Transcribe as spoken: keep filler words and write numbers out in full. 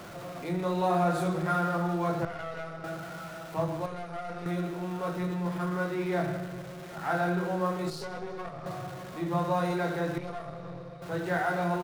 إن الله سبحانه وتعالى فضل هذه الأمة المحمدية على الأمم السابقة بفضائل كثيرة، فجعلها